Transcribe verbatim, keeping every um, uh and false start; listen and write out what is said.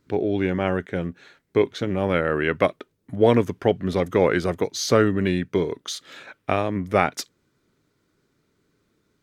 put all the American books in another area. But one of the problems I've got is I've got so many books um, that